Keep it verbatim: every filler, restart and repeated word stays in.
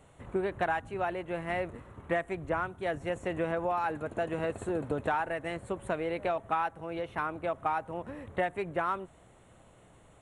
क्योंकि कराची वाले जो है ट्रैफिक जाम की अज़ियत से जो है वो अलबत्ता जो है दो चार रहते हैं। सुबह सवेरे के औकात हों या शाम के औकात हों, ट्रैफिक जाम